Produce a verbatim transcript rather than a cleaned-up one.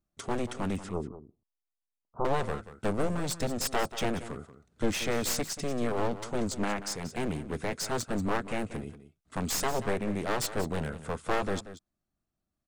twenty twenty-three. However, the rumors didn't stop Jennifer, who shares sixteen-year-old twins Max and Emmy with ex-husband Mark Anthony, from celebrating the Oscar winner for Father's Day.